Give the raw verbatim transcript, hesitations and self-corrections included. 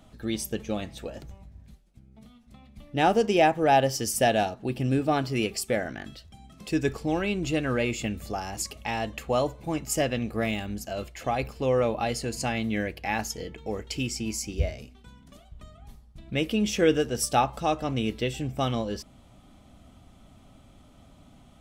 grease the joints with. Now that the apparatus is set up, we can move on to the experiment. To the chlorine generation flask, add twelve point seven grams of trichloroisocyanuric acid, or T C C A. Making sure that the stopcock on the addition funnel is